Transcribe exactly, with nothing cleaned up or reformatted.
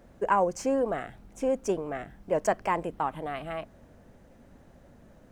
เอาชื่อมาชื่อจริงมาเดี๋ยวจัดการติดต่อทนายให้